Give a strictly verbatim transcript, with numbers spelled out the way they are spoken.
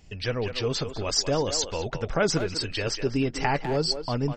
General Joseph Guastella spoke, the president suggested the attack was unintentional.